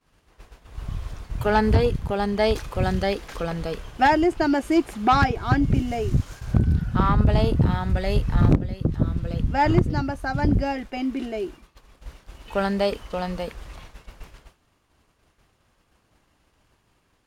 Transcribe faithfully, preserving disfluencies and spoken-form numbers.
குழந்தை குழந்தை குழந்தை குழந்தை. Where is number six? Boy, ஆண் பிள்ளை. ஆம்பளை ஆம்பளை ஆம்பளை ஆம்பளை. Where is number seven? Girl, பெண் பிள்ளை. குழந்தை குழந்தை.